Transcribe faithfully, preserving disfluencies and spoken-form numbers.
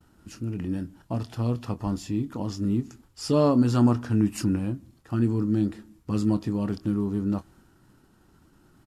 լինեն արդար, թափանցիկ, ազնիվ։ Սա մեզ համար քննություն է, քանի որ մենք բազմաթիվ առիթներով եւ նախ